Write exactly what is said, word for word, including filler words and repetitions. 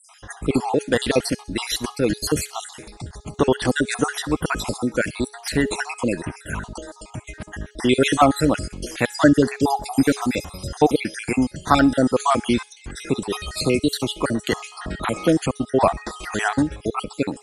그리고 매실하시는 내일부터 있을 수 또 저녁 여덟 시부터 저녁까지 실시간 보내드립니다. 이의 방송은 객관적이고 공정하며 포괄적인 판단과 및 세계 소식과 함께 각종 정보와 교양, 오락 등